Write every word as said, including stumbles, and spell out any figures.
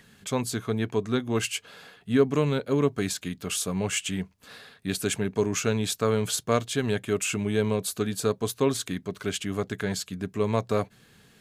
walczących o niepodległość i obronę europejskiej tożsamości. Jesteśmy poruszeni stałym wsparciem, jakie otrzymujemy od Stolicy Apostolskiej, podkreślił watykański dyplomata.